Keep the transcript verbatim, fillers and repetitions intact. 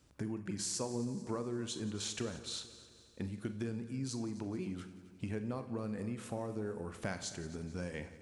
They would be sullen brothers in distress, and he could then easily believe he had not run any farther or faster than they.